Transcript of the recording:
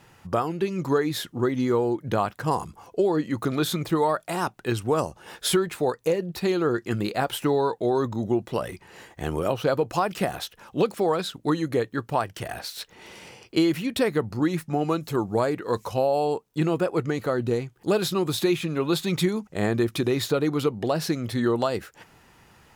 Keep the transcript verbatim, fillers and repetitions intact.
bounding grace radio dot com, or you can listen through our app as well. Search for Ed Taylor in the App Store or Google Play. And we also have a podcast. Look for us where you get your podcasts. If you take a brief moment to write or call, you know, that would make our day. Let us know the station you're listening to and if today's study was a blessing to your life.